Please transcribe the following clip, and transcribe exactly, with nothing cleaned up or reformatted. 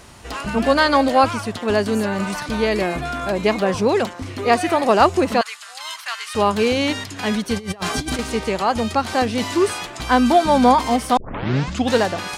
Donc on a un endroit qui se trouve à la zone industrielle euh, d'Herbajoul. Et à cet endroit-là, vous pouvez faire des cours, faire des soirées, inviter des artistes, et cetera. Donc partagez tous un bon moment ensemble autour de la danse.